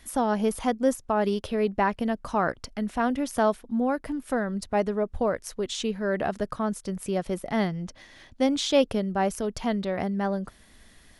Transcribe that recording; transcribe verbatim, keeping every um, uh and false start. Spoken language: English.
saw his headless body carried back in a cart and found herself more confirmed by the reports which she heard of the constancy of his end, than shaken by so tender and melancholy.